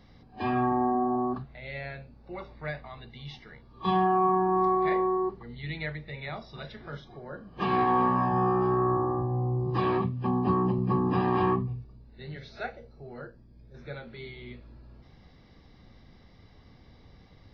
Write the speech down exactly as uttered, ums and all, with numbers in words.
and fourth fret on the D string. Okay? You're muting everything else, so that's your first chord. Then your second chord is going to be